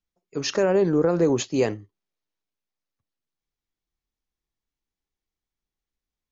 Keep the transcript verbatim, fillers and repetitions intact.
Euskararen lurralde guztian.